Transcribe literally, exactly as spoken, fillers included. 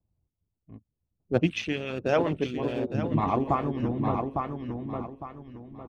مفيش آه، تهاون في ال- معروف عنهم ان هم معروف عنهم ان هم معروف عنهم ان هم